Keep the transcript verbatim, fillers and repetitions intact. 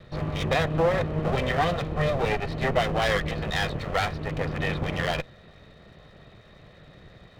Some feedback for it. When you're on the freeway, the steer-by-wire isn't as drastic as it is when you're at